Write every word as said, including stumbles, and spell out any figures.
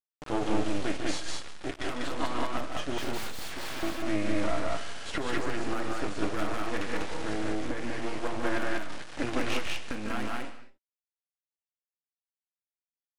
It's, it comes on to the uh, story of the Knights of the Round Table, a medieval romance in which the knight